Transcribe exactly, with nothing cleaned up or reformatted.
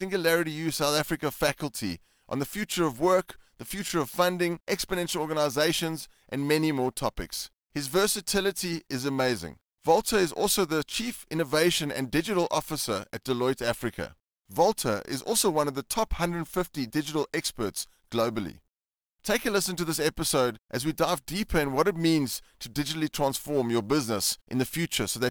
Singularity U South Africa faculty on the future of work, the future of funding, exponential organizations, and many more topics. His versatility is amazing. Walter is also the Chief Innovation and Digital Officer at Deloitte Africa. Walter is also one of the top one hundred fifty digital experts globally. Take a listen to this episode as we dive deeper in what it means to digitally transform your business in the future so that